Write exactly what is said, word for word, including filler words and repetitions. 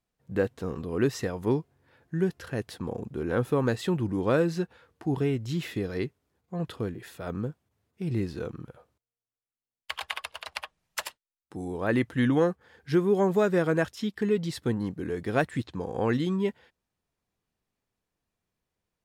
d'atteindre le cerveau, le traitement de l'information douloureuse pourrait différer entre les femmes et les hommes. Pour aller plus loin, je vous renvoie vers un article disponible gratuitement en ligne